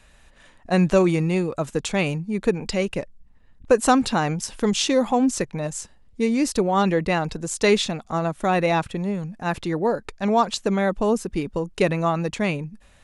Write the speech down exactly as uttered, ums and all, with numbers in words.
And though you knew of the train, you couldn't take it. But sometimes, from sheer homesickness, you used to wander down to the station on a Friday afternoon after your work and watch the Mariposa people getting on the train